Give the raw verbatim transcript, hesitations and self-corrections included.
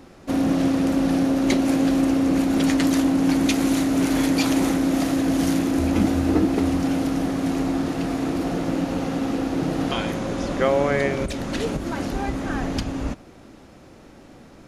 Going.